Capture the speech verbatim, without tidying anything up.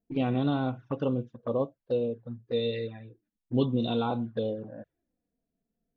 يعني أنا في فترة من الفترات آه، كنت آه، يعني مدمن ألعاب